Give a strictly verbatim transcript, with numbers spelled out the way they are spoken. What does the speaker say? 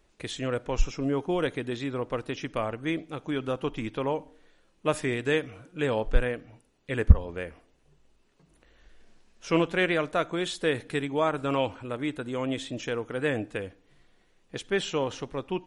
che il Signore ha posto sul mio cuore, che desidero parteciparvi, a cui ho dato titolo La fede, le opere e le prove. Sono tre realtà queste che riguardano la vita di ogni sincero credente e spesso, soprattutto